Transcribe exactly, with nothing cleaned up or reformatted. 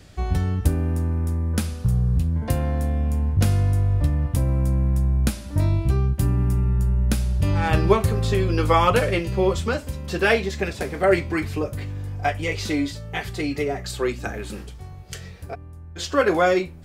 And welcome to Nevada in Portsmouth. Today just going to take a very brief look at Yaesu's F T D X three thousand. Uh, straight away,